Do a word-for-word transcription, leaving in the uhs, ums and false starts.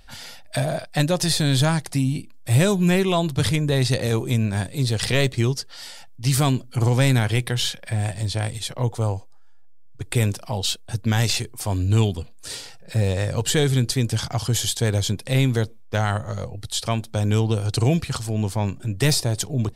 Uh, en dat is een zaak die heel Nederland begin deze eeuw in, uh, in zijn greep hield. Die van Rowena Rickers. Uh, en zij is ook wel bekend als het meisje van Nulde. Uh, op zevenentwintig augustus tweeduizend één werd daar uh, op het strand bij Nulde het rompje gevonden van een destijds onbekend